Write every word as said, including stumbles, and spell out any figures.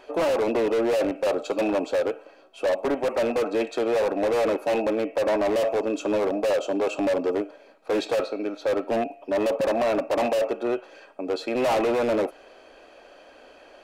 அவர் வந்து உதவியாக அனுப்பார் Chidambaram sir. So அப்படிப்பட்ட நண்பர் ஜெயிச்சது. அவர் முதல் எனக்கு ஃபோன் பண்ணி படம் நல்லா போகுதுன்னு சொன்னது ரொம்ப சந்தோஷமாக இருந்தது. ஃபைவ் ஸ்டார் செந்தில் சாருக்கும் நல்ல படமாக என்னை படம் பார்த்துட்டு அந்த சீன்லாம் அழுவேன்னு எனக்கு